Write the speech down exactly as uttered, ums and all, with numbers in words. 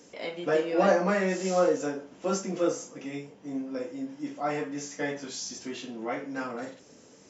like why am I anything one is like first thing first okay in like in if I have this kind of situation right now right